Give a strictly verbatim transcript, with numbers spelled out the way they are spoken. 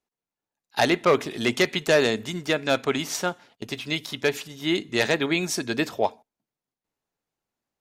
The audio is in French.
À l'époque, les Capitals d'Indianapolis étaient une équipe affiliée des Red Wings de Détroit.